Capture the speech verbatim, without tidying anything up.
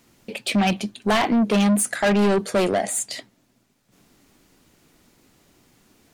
to my Latin dance cardio playlist.